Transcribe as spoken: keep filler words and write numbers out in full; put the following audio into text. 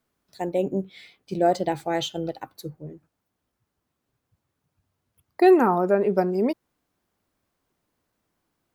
dran denken, die Leute da vorher schon mit abzuholen. Genau, dann übernehme ich